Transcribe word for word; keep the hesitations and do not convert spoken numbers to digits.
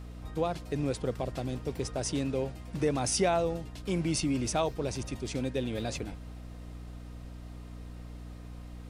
En nuestro departamento, que está siendo demasiado invisibilizado por las instituciones del nivel nacional.